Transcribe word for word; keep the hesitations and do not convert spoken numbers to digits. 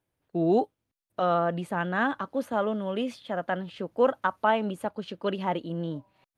Ku, eee, di sana aku selalu nulis catatan syukur apa yang bisa kusyukuri hari ini.